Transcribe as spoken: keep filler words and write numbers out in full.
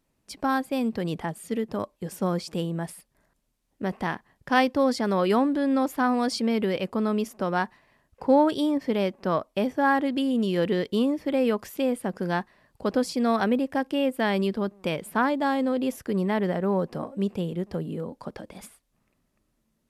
いちパーセント に達すると予想しています。また、回答者のよんぶんのさんを占めるエコノミストは、高インフレと エフアールビー によるインフレ抑制策が今年のアメリカ経済にとって最大のリスクになるだろうと見ているということです。